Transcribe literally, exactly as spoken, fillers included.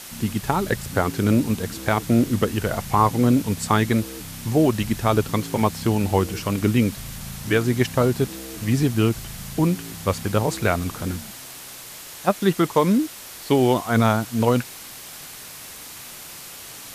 Digitalexpertinnen und Experten über ihre Erfahrungen und zeigen, wo digitale Transformation heute schon gelingt, wer sie gestaltet, wie sie wirkt und was wir daraus lernen können. Herzlich willkommen zu einer neuen